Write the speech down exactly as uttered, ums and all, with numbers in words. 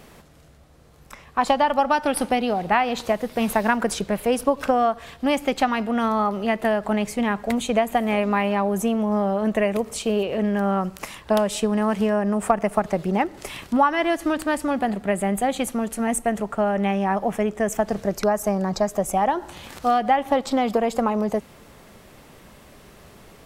Așadar, bărbatul superior, da? Ești atât pe Instagram cât și pe Facebook. Nu este cea mai bună, iată, conexiune acum și de asta ne mai auzim întrerupt și, în, și uneori nu foarte, foarte bine. Muamer, eu îți mulțumesc mult pentru prezență și îți mulțumesc pentru că ne-ai oferit sfaturi prețioase în această seară. De altfel, cine își dorește mai multe